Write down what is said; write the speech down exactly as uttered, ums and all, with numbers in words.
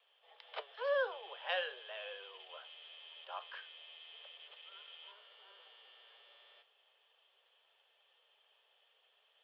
Oh, hello, Duck.